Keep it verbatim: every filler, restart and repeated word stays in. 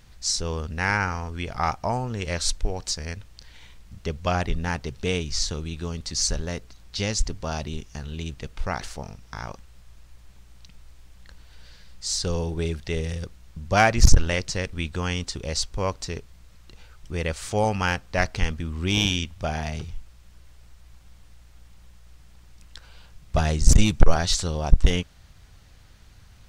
So now we are only exporting the body, not the base. So we're going to select just the body and leave the platform out. So with the body selected, we're going to export it with a format that can be read by by ZBrush. So I think